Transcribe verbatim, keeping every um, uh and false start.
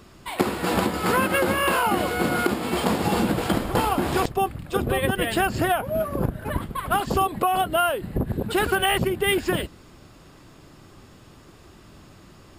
Rock and roll! Come on, just bump, just bump in the chest here. That's some bar now. Chest and A C D C.